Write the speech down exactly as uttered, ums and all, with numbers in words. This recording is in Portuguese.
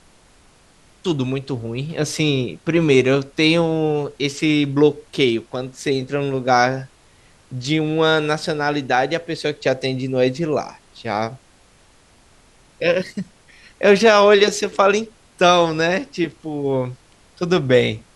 Tudo muito ruim. Assim, primeiro, eu tenho esse bloqueio quando você entra num lugar de uma nacionalidade e a pessoa que te atende não é de lá. Já, eu, eu já olho assim e falo, então, né? Tipo, tudo bem.